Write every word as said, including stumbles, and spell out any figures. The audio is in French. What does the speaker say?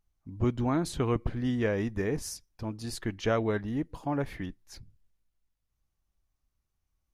Baudouin se replie à Édesse tandis que Djawali prend la fuite.